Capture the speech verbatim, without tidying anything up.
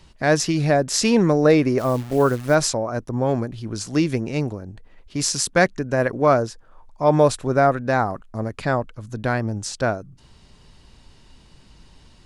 As he had seen Milady on board a vessel at the moment he was leaving England, he suspected that it was, almost without a doubt, on account of the diamond stud.